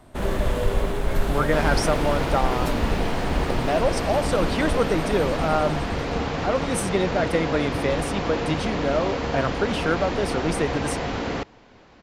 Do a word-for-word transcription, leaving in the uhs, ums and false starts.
We're going to have someone don the medals. Also, here's what they do. Um, I don't think this is going to impact anybody in fantasy, but did you know, and I'm pretty sure about this, or at least they did this